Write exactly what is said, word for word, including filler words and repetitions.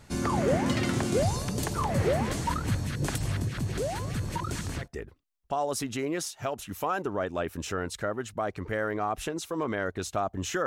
Policy Genius helps you find the right life insurance coverage by comparing options from America's top insurers.